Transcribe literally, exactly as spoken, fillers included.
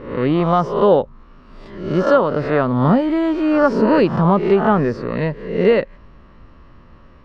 言いますと、実は私、あの、マイレージがすごい溜まっていたんですよね。で、